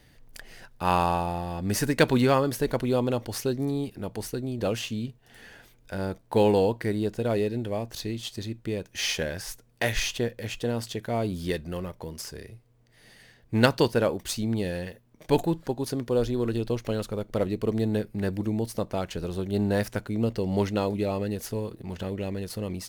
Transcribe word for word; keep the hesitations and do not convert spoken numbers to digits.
A my se teďka podíváme, my se teďka podíváme na poslední, na poslední další uh, kolo, který je teda jedna, dva, tři, čtyři, pět, šest. Ještě, ještě nás čeká jedno na konci. Na to teda upřímně, pokud, pokud se mi podaří odletět do toho Španělska, tak pravděpodobně ne, nebudu moc natáčet. Rozhodně ne v takovýmhle to. Možná uděláme něco, možná uděláme něco na místě.